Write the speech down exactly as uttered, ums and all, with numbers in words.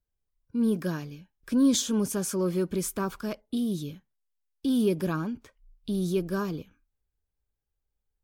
Мигали. К низшему сословию приставка «ие». «Ие Грант», «ие Гали».